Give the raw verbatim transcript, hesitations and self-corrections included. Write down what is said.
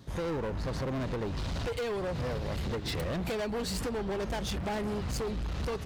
euro, sau să rămână pe lei? Pe euro. Euro. De ce? Că e mai bun sistemul monetar și banii sunt tot